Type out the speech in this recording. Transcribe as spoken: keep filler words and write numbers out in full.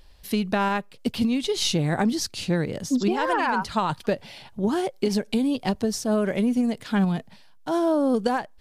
feedback. Can you just share? I'm just curious. We yeah. haven't even talked, but what, is there any episode or anything that kind of went, oh, that